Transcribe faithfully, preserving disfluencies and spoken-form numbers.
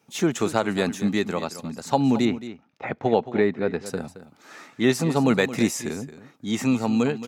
취율 조사를 위한 준비에 들어갔습니다. 선물이 대폭 업그레이드가 됐어요. 일 승 선물 매트리스, 이 승 선물